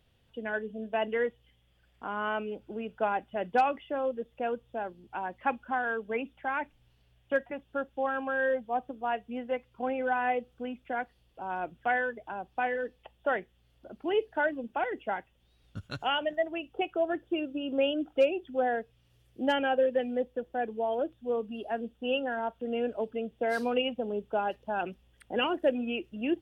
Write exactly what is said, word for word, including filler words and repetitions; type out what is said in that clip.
artisan vendors. Um, we've got a dog show, the Scouts uh, uh, Cub Car racetrack, circus performers, lots of live music, pony rides, police trucks, uh, fire, uh, fire, sorry, police cars and fire trucks. um, and then we kick over to the main stage where none other than Mister Fred Wallace will be emceeing our afternoon opening ceremonies, and we've got um, an awesome youth